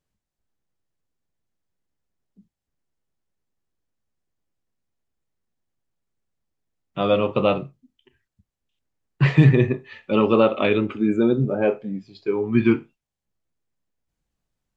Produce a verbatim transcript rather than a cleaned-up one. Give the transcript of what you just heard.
Ha ben o kadar ben o kadar ayrıntılı izlemedim de hayat bilgisi işte o müdür